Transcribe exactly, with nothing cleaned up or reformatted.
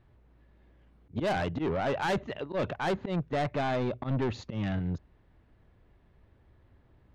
Yeah, I do. I, I th- look. I think that guy understands